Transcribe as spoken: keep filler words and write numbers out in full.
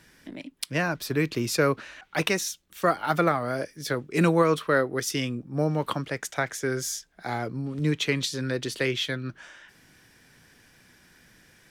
me. Yeah, absolutely. So I guess for Avalara, so in a world where we're seeing more and more complex taxes, uh, new changes in legislation,